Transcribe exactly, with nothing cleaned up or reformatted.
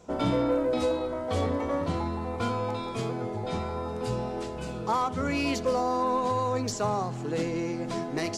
A breeze blowing softly makes